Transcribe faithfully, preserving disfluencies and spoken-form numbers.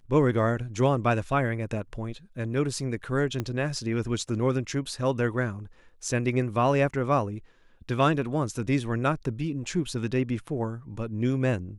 Beauregard, drawn by the firing at that point, and noticing the courage and tenacity with which the Northern troops held their ground, sending in volley after volley, divined at once that these were not the beaten troops of the day before, but new men.